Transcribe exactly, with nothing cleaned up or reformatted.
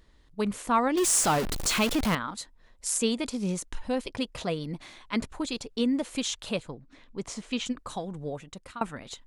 When thoroughly soaked, take it out, see that it is perfectly clean, and put it in the fish kettle with sufficient cold water to cover it.